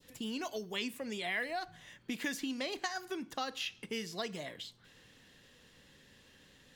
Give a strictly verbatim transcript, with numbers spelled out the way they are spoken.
fifteen away from the area because he may have them touch his leg hairs.